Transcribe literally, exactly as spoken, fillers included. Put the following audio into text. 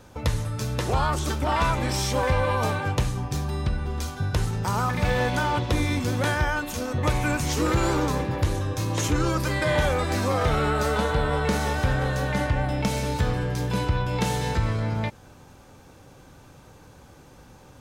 Washed upon the shore, I may not be your answer, but the truth, truth in every word.